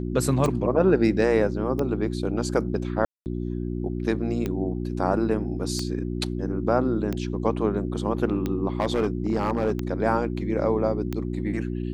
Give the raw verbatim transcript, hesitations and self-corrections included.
بس انهار هو ده برضه. اللي بيضايق يا زلمة، هو ده اللي بيكسر. الناس كانت بتحاول وبتبني وبتتعلم، بس ال- بقى الانشقاقات والانقسامات اللي حصلت دي عملت، كان ليها عامل كبير أوي، لعبت دور كبير